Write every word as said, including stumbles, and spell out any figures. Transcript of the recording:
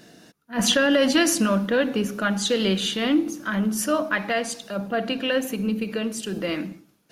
Astrologers noted these constellations and so attached a particular significance to them.